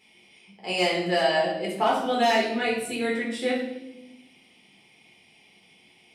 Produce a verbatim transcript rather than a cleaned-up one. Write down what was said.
And uh, it's possible that you might see your internship